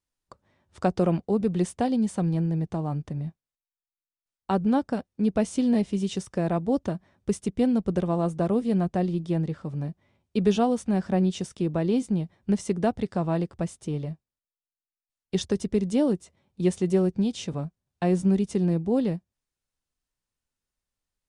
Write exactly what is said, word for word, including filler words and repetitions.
в котором обе блистали несомненными талантами. Однако непосильная физическая работа постепенно подорвала здоровье Натальи Генриховны, и безжалостные хронические болезни навсегда приковали к постели. И что теперь делать, если делать нечего, а изнурительные боли